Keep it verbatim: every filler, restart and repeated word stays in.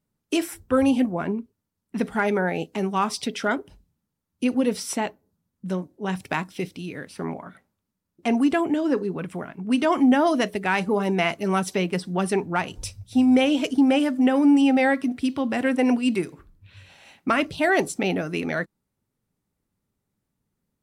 If Bernie had won the primary and lost to Trump, it would have set the left back fifty years or more. And we don't know that we would have won. We don't know that the guy who I met in Las Vegas wasn't right. He may he may have known the American people better than we do. My parents may know the American